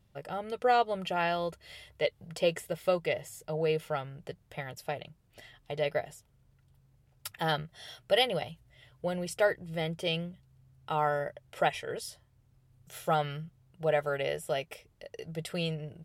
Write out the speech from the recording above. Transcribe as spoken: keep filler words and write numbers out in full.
Like, I'm the problem child, that takes the focus away from the parents fighting. I digress. Um, but anyway, when we start venting our pressures from whatever it is, like between